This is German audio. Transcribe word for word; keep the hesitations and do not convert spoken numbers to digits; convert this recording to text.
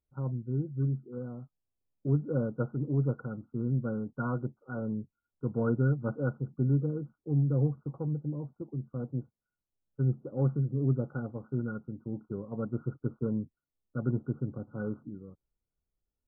haben will, würde ich eher Os- äh, das in Osaka empfehlen, weil da gibt es ein Gebäude, was erstens billiger ist, um da hochzukommen mit dem Aufzug, und zweitens finde ich die Aussicht in Osaka einfach schöner als in Tokio. Aber das ist ein bisschen, da bin ich ein bisschen parteiisch über.